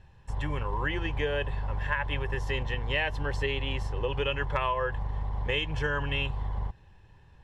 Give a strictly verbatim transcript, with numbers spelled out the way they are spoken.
It's doing really good. I'm happy with this engine. Yeah, it's Mercedes, a little bit underpowered, made in Germany.